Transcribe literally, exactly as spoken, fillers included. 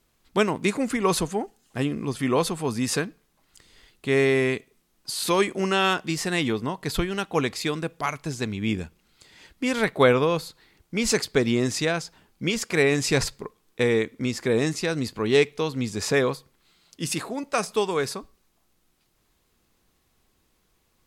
Bueno, dijo un filósofo, hay, los filósofos dicen que soy una, dicen ellos, ¿no? Que soy una colección de partes de mi vida. Mis recuerdos, mis experiencias, mis creencias, eh, mis creencias, mis proyectos, mis deseos. Y si juntas todo eso,